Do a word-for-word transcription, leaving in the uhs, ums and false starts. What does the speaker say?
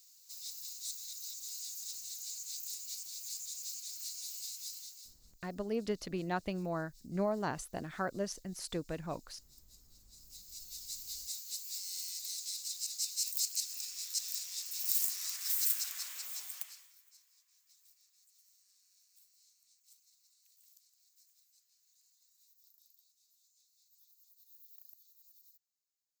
I believed it to be nothing more nor less than a heartless and stupid hoax.